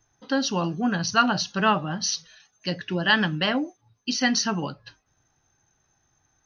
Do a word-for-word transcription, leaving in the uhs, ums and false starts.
totes o algunes de les proves que actuaran amb veu i sense vot.